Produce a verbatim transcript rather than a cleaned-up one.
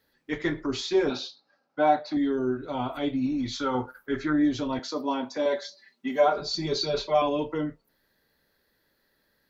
it can persist back to your uh, I D E. So if you're using like Sublime Text, you got the C S S file open,